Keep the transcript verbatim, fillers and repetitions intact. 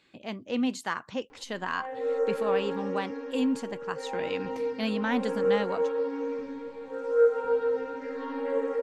and image that, picture that before I even went into the classroom. You know, your mind doesn't know what